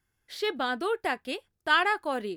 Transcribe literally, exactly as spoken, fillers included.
সে বাঁদরটাকে তাড়া করে।